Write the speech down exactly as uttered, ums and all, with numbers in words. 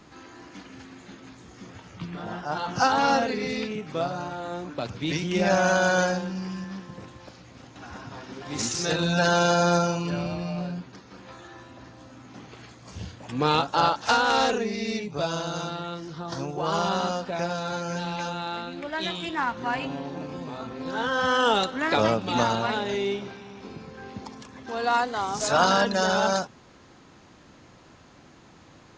Maaari bang pagbigyan? Bis na lang. Maaari bang hawakan ng iyong mga kamay? Wala na. Sana